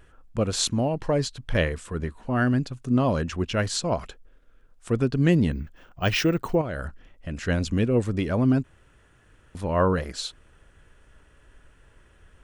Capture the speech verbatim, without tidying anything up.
but a small price to pay for the acquirement of the knowledge which I sought, for the dominion I should acquire and transmit over the element of our race.